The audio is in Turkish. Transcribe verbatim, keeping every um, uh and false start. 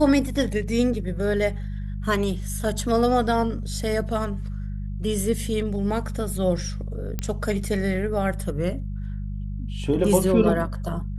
Komedide dediğin gibi böyle hani saçmalamadan şey yapan dizi film bulmak da zor. Ee, Çok kaliteleri var tabii Şöyle dizi bakıyorum. olarak da.